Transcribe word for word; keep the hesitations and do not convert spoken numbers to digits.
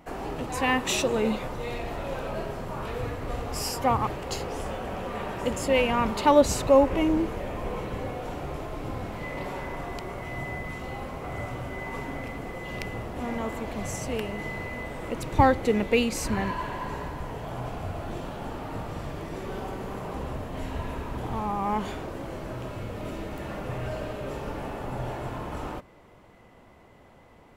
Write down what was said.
It's actually stopped. It's a um, telescoping. I don't know if you can see. It's parked in the basement. Uh,